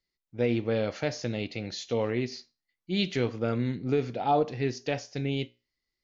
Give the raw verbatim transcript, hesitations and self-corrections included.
They were fascinating stories. Each of them lived out his destiny